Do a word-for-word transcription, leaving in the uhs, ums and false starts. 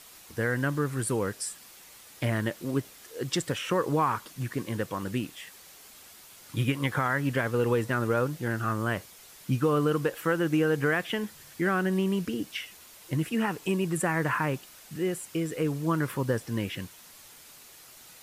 There are a number of resorts, and with just a short walk, you can end up on the beach. You get in your car, you drive a little ways down the road, you're in Honolulu. You go a little bit further the other direction, you're on Anini Beach. And if you have any desire to hike, this is a wonderful destination.